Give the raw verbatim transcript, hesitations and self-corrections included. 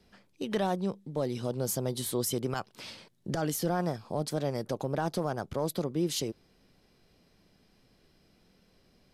i gradnju boljih odnosa među susjedima. Da li su rane otvorene tokom ratova na prostoru bivše